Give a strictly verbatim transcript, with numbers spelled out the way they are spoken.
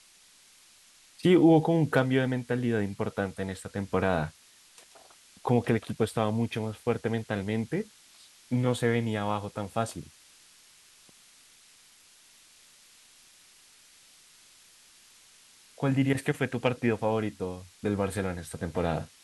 Sí, hubo como un cambio de mentalidad importante en esta temporada. Como que el equipo estaba mucho más fuerte mentalmente, no se venía abajo tan fácil. ¿Cuál dirías que fue tu partido favorito del Barcelona esta temporada?